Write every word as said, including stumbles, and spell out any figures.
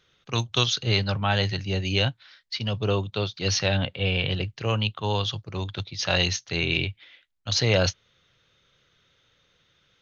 productos eh, normales del día a día, sino productos ya sean eh, electrónicos o productos quizá, este, no sé,